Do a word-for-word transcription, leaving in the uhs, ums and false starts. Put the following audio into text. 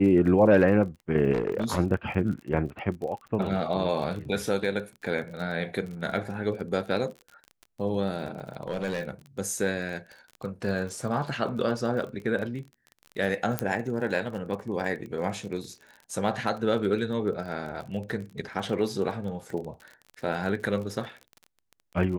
الورق العنب آه، بص، عندك حلو يعني بتحبه اكتر ولا انا اه السلطة؟ انا كنت لسه جاي لك في الكلام. انا يمكن اكتر حاجه بحبها فعلا هو ورق العنب. بس آه، كنت سمعت حد وانا صاحبي قبل كده قال لي، يعني انا في العادي ورق العنب انا باكله عادي بيبقى محشي رز. سمعت حد بقى بيقول لي ان هو بيبقى ممكن يتحشى رز ولحمه مفرومه، فهل الكلام ده صح؟ ايوه